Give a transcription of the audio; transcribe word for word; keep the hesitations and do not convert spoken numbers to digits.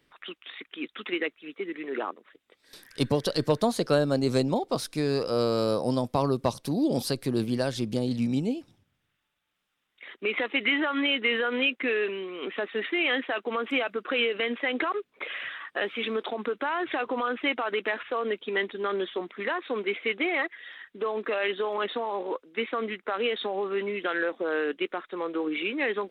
Tout ce qui, toutes les activités de Lunegarde en fait. Et, pour, et pourtant c'est quand même un événement parce que euh, on en parle partout, on sait que le village est bien illuminé. Mais ça fait des années, des années que ça se fait, hein. Ça a commencé il y a à peu près vingt-cinq ans, euh, si je ne me trompe pas. Ça a commencé par des personnes qui maintenant ne sont plus là, sont décédées. Hein. Donc elles, ont, elles sont descendues de Paris, elles sont revenues dans leur euh, département d'origine, elles ont